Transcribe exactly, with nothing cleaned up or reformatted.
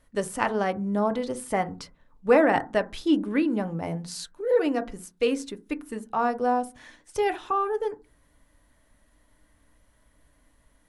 The satellite nodded assent, whereat the pea-green young man, screwing up his face to fix his eyeglass, stared harder than...